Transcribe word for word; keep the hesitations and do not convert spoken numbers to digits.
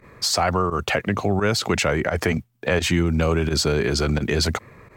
cyber or technical risk, which I, I think, as you noted, is a is an is a